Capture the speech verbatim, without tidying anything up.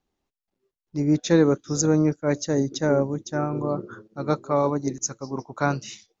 nibicare batuze banywe ka cyayi cyabo cyangwa agakawa bageretse akaguru ku kandi